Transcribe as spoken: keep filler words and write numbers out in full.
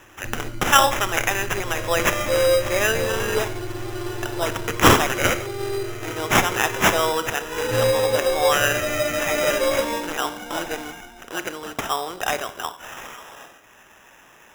tell from my energy and my voice, I'm very, like, excited. You know, some episodes I'm maybe a little bit more kind of, you know, even, evenly toned. I don't know.